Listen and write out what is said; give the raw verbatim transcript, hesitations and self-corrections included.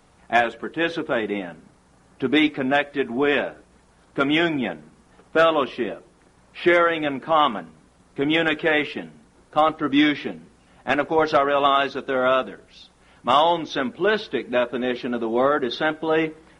as participate in, to be connected with, communion, fellowship, sharing in common, communication, contribution, and of course I realize that there are others. My own simplistic definition of the word is simply